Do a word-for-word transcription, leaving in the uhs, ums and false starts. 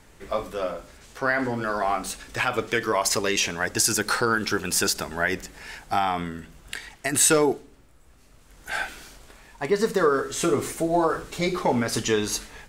of the pyramidal neurons to have a bigger oscillation, right? This is a current-driven system, right? Um, and so, I guess if there are sort of four take-home messages